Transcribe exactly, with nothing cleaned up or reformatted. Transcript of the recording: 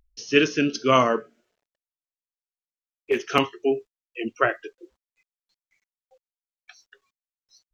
citizen's garb is comfortable and practical.